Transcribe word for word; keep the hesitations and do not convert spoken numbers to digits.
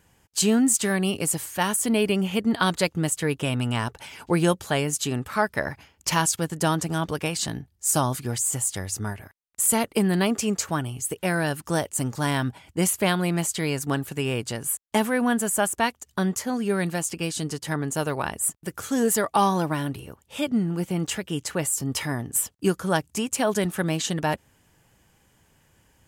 June's Journey is a fascinating hidden object mystery gaming app where you'll play as June Parker, tasked with a daunting obligation: solve your sister's murder. Set in the nineteen twenties, the era of glitz and glam, this family mystery is one for the ages. Everyone's a suspect until your investigation determines otherwise. The clues are all around you, hidden within tricky twists and turns. You'll collect detailed information about